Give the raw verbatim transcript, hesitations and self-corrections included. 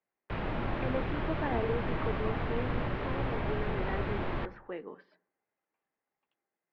El equipo paralímpico bosnio no obtuvo ninguna medalla en estos Juegos.